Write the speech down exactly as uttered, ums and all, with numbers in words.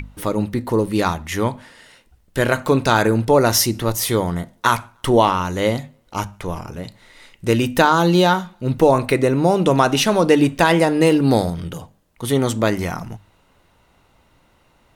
fare un piccolo viaggio per raccontare un po' la situazione attuale, attuale dell'Italia, un po' anche del mondo, ma diciamo dell'Italia nel mondo, così non sbagliamo.